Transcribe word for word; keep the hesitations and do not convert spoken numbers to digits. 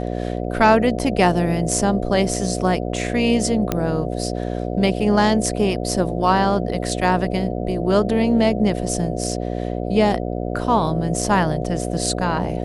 crowded together in some places like trees and groves, making landscapes of wild, extravagant, bewildering magnificence, yet calm and silent as the sky.